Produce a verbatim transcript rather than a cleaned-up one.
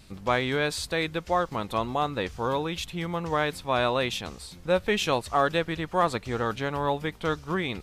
by U S State Department on Monday for alleged human rights violations. The officials are Deputy Prosecutor General Victor Green,